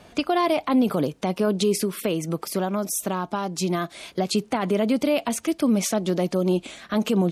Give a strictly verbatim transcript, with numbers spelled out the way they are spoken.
Particolare a Nicoletta, che oggi su Facebook, sulla nostra pagina La Città di Radio tre, ha scritto un messaggio dai toni anche molto